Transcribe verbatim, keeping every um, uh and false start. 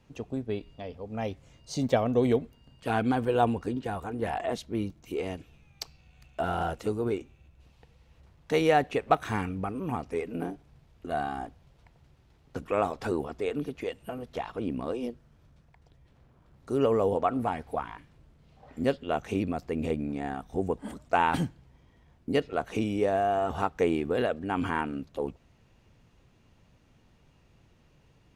cho quý vị ngày hôm nay. Xin chào anh Đỗ Dũng. Chào anh Mai Việt Long và kính chào khán giả ét bê tê en. À, thưa quý vị, cái uh, chuyện Bắc Hàn bắn hỏa tiễn đó, là thực ra là họ thử hỏa tiễn, cái chuyện đó nó chả có gì mới hết. Cứ lâu lâu họ bắn vài quả, nhất là khi mà tình hình uh, khu vực phức tạp, nhất là khi uh, Hoa Kỳ với lại Nam Hàn tổ